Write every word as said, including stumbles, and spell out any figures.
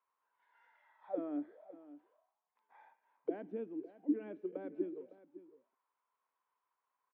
Uh, baptisms. We're going to have some baptisms.